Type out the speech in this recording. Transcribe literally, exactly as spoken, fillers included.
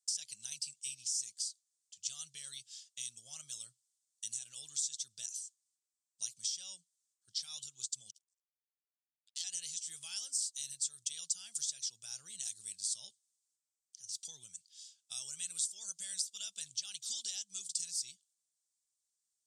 second, nineteen eighty-six, to John Barry and Luana Miller, and had an older sister, Beth. Like Michelle, her childhood was tumultuous. Her dad had a history of violence and had served jail time for sexual battery and aggravated assault. God, these poor women. Uh, when Amanda was four, her parents split up, and Johnny Cool Dad moved to Tennessee.